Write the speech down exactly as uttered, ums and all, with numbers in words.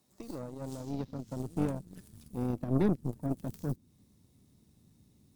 allá en la Villa Santa Lucía eh, también, por cuantas cosas.